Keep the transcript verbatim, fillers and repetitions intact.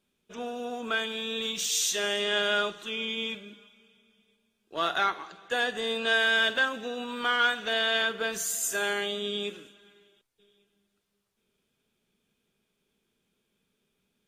رجوما للشياطين وأعتدنا لهم عذاب السعير